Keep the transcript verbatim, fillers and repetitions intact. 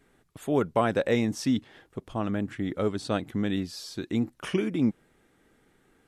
forward by the A N C for parliamentary oversight committees, including